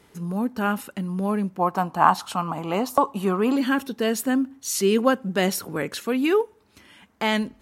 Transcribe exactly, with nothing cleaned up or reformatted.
more tough and more important tasks on my list. So you really have to test them, see what best works for you, and